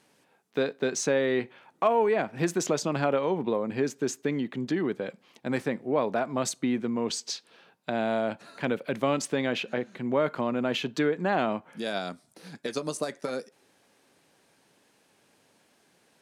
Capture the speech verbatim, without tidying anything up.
that that say, oh yeah, here's this lesson on how to overblow, and here's this thing you can do with it. And they think, well, that must be the most uh, kind of advanced thing I, sh- I can work on, and I should do it now. Yeah. It's almost like the...